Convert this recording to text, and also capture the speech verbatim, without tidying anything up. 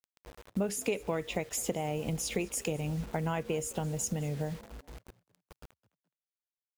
Most skateboard tricks today in street skating are now based on this maneuver.